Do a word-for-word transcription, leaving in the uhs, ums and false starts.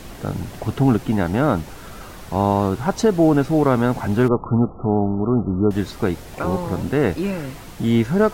어떤 고통을 느끼냐면 어, 하체 보온에 소홀하면 관절과 근육통으로 이제 이어질 수가 있고 어, 그런데 예. 이 혈액